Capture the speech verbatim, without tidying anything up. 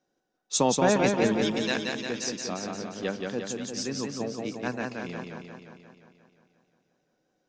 Son, Son père était un éminent universitaire qui a traduit Xénophon et Anacréon.